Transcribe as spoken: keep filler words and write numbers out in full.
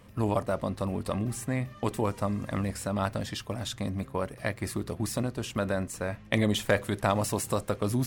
Lovardában tanultam úszni. Ott voltam, emlékszem, általános iskolásként, mikor elkészült a huszonötös medence. Engem is fekvő támaszoztattak az